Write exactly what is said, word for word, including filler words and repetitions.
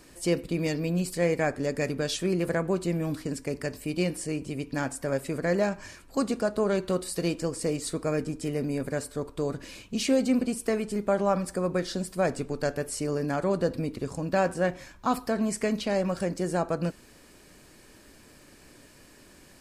Премьер-министра Иракля Гарибашвили в работе Мюнхенской конференции девятнадцатого февраля, в ходе которой тот встретился и с руководителями евроструктур. Еще один представитель парламентского большинства, депутат от «Силы народа» Дмитрий Хундадзе, автор нескончаемых антизападных